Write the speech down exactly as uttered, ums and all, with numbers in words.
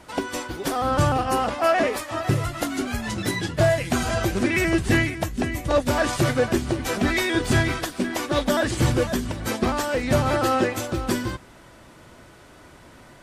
بيتي ما بغاش تبد بيتي ما بغاش تبد.